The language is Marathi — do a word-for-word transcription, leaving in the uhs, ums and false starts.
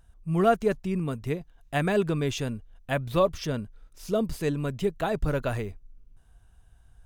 मुळात या तीनमध्ये ॲमॅलगमेशन, ॲबझॉर्प्शन, स्लंप सेलमध्ये काय फरक आहे?